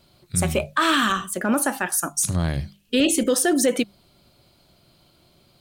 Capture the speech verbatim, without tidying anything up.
Ça mmh. fait « Ah! » Ça commence à faire sens. Ouais. Et c'est pour ça que vous êtes